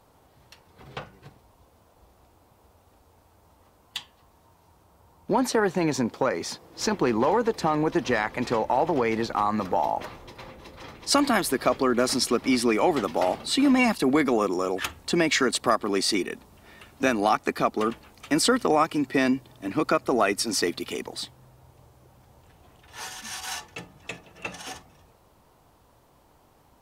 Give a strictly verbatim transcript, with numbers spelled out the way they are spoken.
Once everything is in place, simply lower the tongue with the jack until all the weight is on the ball. Sometimes the coupler doesn't slip easily over the ball, so you may have to wiggle it a little to make sure it's properly seated. Then lock the coupler, insert the locking pin, and hook up the lights and safety cables.